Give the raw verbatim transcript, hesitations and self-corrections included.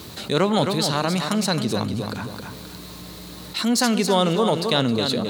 여러분 어떻게 사람이 항상 기도합니까? 항상 기도하는 건 어떻게 하는 거죠?